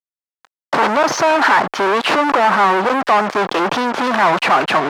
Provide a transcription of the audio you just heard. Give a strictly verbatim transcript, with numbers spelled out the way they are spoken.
同一雙鞋子穿過後應放置幾天之後才重